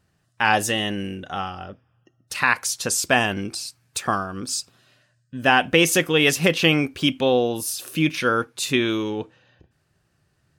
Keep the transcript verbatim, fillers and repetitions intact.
as in uh, tax to spend terms, that basically is hitching people's future to